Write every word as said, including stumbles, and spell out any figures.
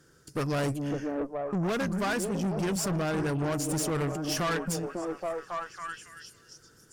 But like, what advice would you give somebody that wants to sort of chart